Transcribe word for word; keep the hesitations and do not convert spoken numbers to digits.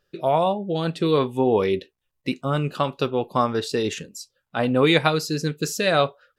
We all want to avoid the uncomfortable conversations. I know your house isn't for sale,